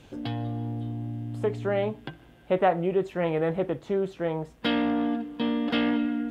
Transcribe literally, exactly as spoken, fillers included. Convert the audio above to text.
sixth string, hit that muted string, and then hit the two strings